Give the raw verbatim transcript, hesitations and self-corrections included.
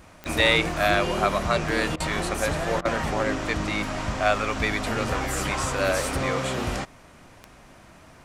Today uh, we'll have one hundred to sometimes four hundred, four hundred fifty uh, little baby turtles that we release uh, into the ocean.